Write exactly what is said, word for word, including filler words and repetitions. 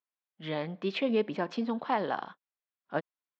人的确也比较轻松快乐。而